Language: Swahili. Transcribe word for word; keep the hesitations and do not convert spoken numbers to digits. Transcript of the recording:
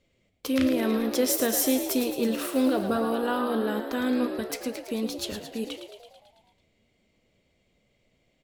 Timu ya Manchester City ilifunga bao lao la tano katika kipindi cha pili.